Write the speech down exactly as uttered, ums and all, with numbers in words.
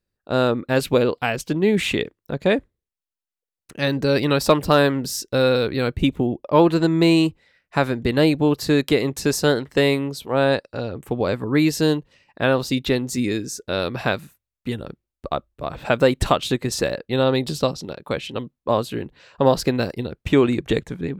um, as well as the new shit, okay? And, uh, you know, sometimes, uh, you know, people older than me haven't been able to get into certain things, right, uh, for whatever reason. And obviously Gen Zers um, have, you know, have they touched a cassette? You know what I mean? Just asking that question. I'm answering, I'm asking that, you know, purely objectively